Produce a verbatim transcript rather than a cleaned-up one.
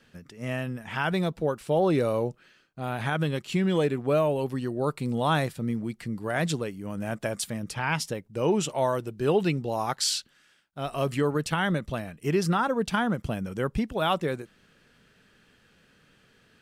And having a portfolio, uh, having accumulated well over your working life, I mean, we congratulate you on that. That's fantastic. Those are the building blocks uh, of your retirement plan. It is not a retirement plan, though. There are people out there that